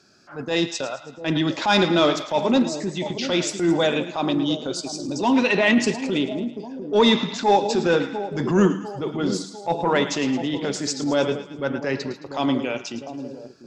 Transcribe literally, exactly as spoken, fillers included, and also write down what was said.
the data, and you would kind of know its provenance because you could trace through where it had come in the ecosystem. As long as it entered clean, or you could talk to the, the group that was operating the ecosystem where the, where the data was becoming dirty.